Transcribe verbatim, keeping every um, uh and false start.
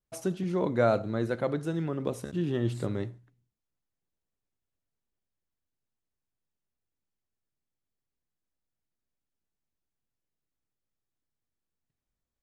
bastante jogado, mas acaba desanimando bastante gente também.